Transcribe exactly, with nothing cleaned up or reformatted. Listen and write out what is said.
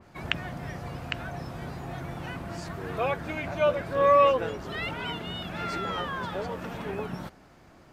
Talk to each other, girls.